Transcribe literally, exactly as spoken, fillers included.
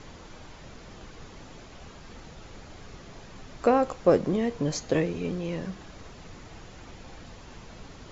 как поднять настроение